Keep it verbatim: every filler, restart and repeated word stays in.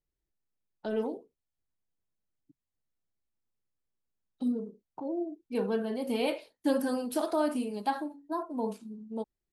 Ờ đúng. Ừ, cũng kiểu gần gần như thế. Thường thường chỗ tôi thì người ta không lóc một một